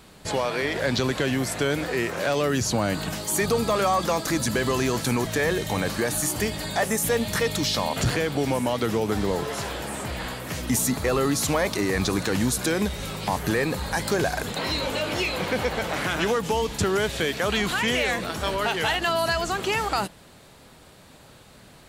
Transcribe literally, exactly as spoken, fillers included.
Soirée, Angelica Houston et Hilary Swank. C'est donc dans le hall d'entrée du Beverly Hilton Hotel qu'on a pu assister à des scènes très touchantes. Très beau moment de Golden Globes. Ici Hilary Swank et Angelica Houston en pleine accolade. You were both terrific. How do you Hi feel? There. How are you? I didn't know that was on camera.